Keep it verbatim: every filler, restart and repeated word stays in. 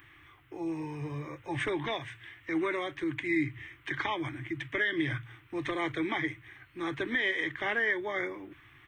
o, o Phil Goff, e wero atu ki te kawana, ki te premia, mo tā rātou mahi. Nā te me, e kare e wai,